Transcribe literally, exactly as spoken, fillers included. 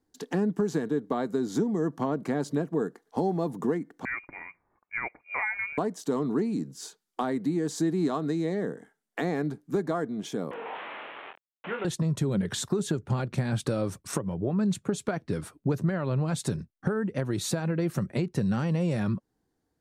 and presented by the Zoomer Podcast Network, home of great po- Lightstone Reads, Idea City on the Air, and The Garden Show. You're listening to an exclusive podcast of From a Woman's Perspective with Marilyn Weston, heard every Saturday from eight to nine a.m.